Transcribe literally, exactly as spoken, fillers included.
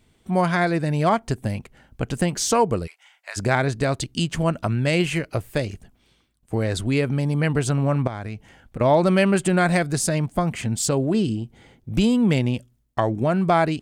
more highly than he ought to think, but to think soberly, as God has dealt to each one a measure of faith. For as we have many members in one body, but all the members do not have the same function, so we, being many, are one body